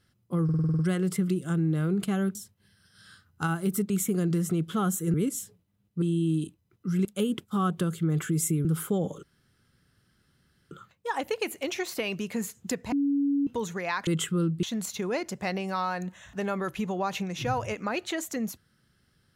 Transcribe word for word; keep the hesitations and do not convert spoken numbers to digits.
or relatively unknown characters. Uh, it's releasing on Disney Plus in Greece. We released an eight-part documentary series in the fall. Yeah, I think it's interesting because depending on people's reactions Which will be to it, depending on the number of people watching the show, it might just inspire